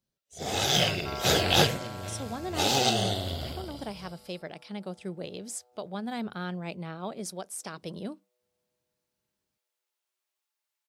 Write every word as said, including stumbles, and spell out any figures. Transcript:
So, so one that I, I don't know that I have a favorite. I kind of go through waves, but one that I'm on right now is What's Stopping You.